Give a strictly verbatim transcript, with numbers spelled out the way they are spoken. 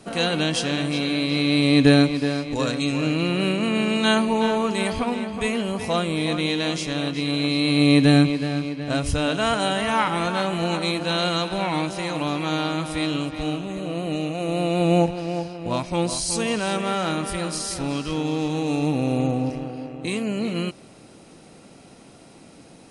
لشهيد وإنه لحب الخير لشديد أفلا يعلم إذا بعثر ما في القبور وحصل ما في الصدور إن